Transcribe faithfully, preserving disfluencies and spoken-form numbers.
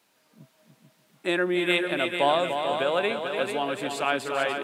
intermediate and above ability, as long as you size it right.